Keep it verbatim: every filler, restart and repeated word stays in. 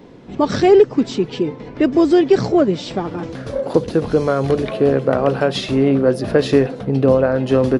ما خیلی کوچیکیم، به بزرگ خودش فقط. خب طبق معمولی که به حال هر شیعه‌ای وظیفشه این دعا رو انجام بده.